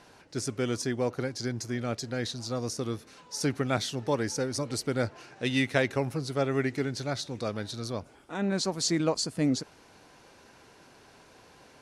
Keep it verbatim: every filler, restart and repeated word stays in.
disability well connected into the United Nations and other sort of supranational bodies. So it's not just been a, a U K conference, we've had a really good international dimension as well. And there's obviously lots of things